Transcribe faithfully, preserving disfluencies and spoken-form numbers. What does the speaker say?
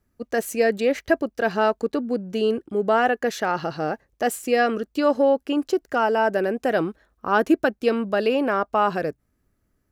तस्य ज्येष्ठपुत्रः कुतुबुद्दीन् मुबारकशाहः तस्य मृत्योः किञ्चित्कालादनन्तरम् आधिपत्यं बलेनापाहरत्।